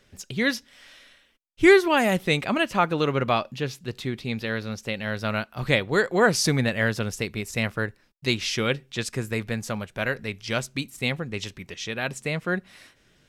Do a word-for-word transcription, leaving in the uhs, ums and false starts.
Here's here's why I think I'm going to talk a little bit about just the two teams, Arizona State and Arizona. Okay, we're we're assuming that Arizona State beat Stanford. They should, just because they've been so much better. They just beat Stanford. They just beat the shit out of Stanford.